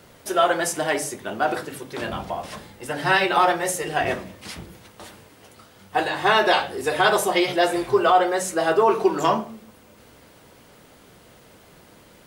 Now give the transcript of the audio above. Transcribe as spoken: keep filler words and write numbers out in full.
الار ام اس لهي السيجنال ما بيختلفوا الاثنين عن بعض، اذا هاي الار ام اس لها ام. هلا هذا اذا هذا صحيح لازم يكون الار ام اس لهدول كلهم